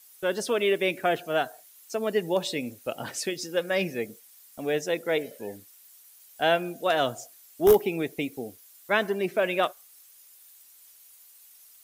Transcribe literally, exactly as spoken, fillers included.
So I just want you to be encouraged by that. Someone did washing for us, which is amazing. And we're so grateful. Um, what else? Walking with people. Randomly phoning up